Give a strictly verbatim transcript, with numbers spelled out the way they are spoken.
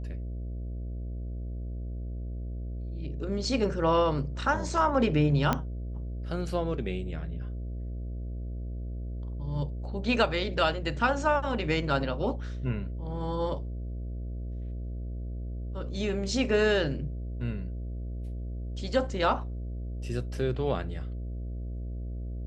이 음식은 그럼 어, 탄수화물이 메인이야? 탄수화물이 메인이 아니야. 어, 고기가 메인도 아닌데 탄수화물이 메인도 아니라고? 음, 어, 어, 이 음식은 음, 디저트야? 디저트도 아니야.